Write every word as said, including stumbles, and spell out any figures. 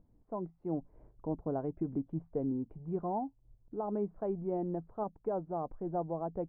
sanctions contre la République islamique d'Iran. L'armée israélienne frappe Gaza après avoir attaqué